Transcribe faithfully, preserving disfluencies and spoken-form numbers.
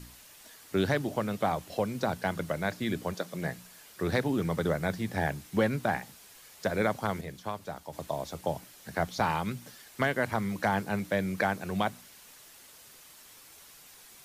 หรือให้บุคคลดังกล่าวพ้นจากการปฏิบัติหน้าที่หรือพ้นจากตำแหน่งหรือให้ผู้อื่นมาปฏิบัติหน้าที่แทนเว้นแต่จะได้รับความเห็นชอบจากกกต.ซะก่อนนะครับสามไม่กระทำการอันเป็นการอนุมัติ